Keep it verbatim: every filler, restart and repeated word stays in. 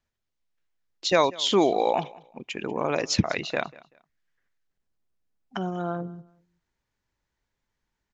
叫做，我觉得我要来查一下，嗯，